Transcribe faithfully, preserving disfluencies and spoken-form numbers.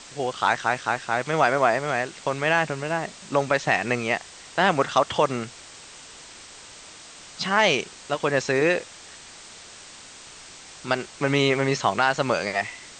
โหขายขายขายขายไม่ไหวไม่ไหวไม่ไหวทนไม่ได้ทนไม่ได้ลงไปแสนหนึ่งเงี้ยถ้าสมมติเขาทนใช่แล้วควรจะซื้อมันมันมีมันมีสองด้านเสมอไง